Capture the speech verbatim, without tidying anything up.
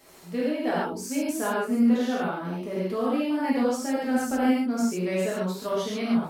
Devido u svim saveznim državama i teritorijima nedostaje transparentnosti vezano uz trošenje novca.